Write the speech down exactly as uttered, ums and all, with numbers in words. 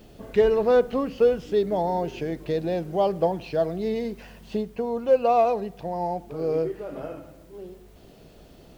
Qu'elle retrousse ses manches, qu'elle laisse voile dans le charnier, si tout le lard y trempe.